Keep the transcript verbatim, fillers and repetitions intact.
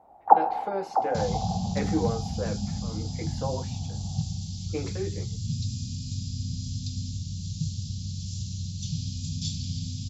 That first day, everyone slept from exhaustion, including